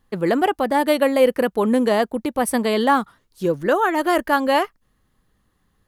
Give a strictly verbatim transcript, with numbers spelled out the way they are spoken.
விளம்பர பதாகைகள்ல இருக்கற பொண்ணுங்க, குட்டி பசங்க எல்லாம் எவ்ளோ அழகா இருக்காங்க.